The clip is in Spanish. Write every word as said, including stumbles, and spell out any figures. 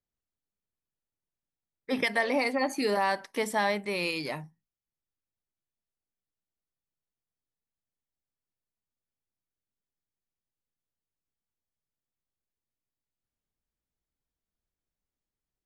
¿Y qué tal es esa ciudad? ¿Qué sabes de ella?